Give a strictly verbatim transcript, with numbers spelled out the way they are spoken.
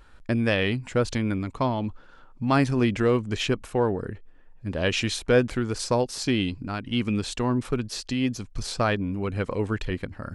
And they, trusting in the calm, mightily drove the ship forward, and as she sped through the salt sea, not even the storm-footed steeds of Poseidon would have overtaken her.